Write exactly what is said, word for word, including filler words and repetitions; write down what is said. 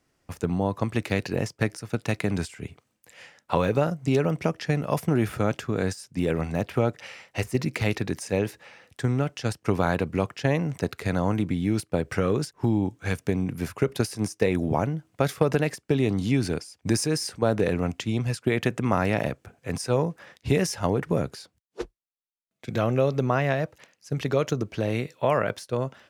of the more complicated aspects of the tech industry. However, the Elrond blockchain, often referred to as the Elrond network, has dedicated itself to not just provide a blockchain that can only be used by pros who have been with crypto since day one, but for the next billion users. This is why the Elrond team has created the Maya app. And so, here's how it works. To download the Maya app, simply go to the Play or App Store